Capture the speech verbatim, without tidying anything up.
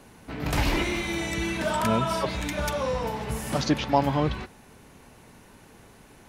Nice. Nice deep smile, Mohammed.